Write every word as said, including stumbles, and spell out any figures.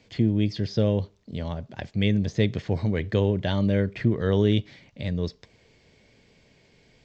two weeks or so. You know, I've, I've made the mistake before where I go down there too early and those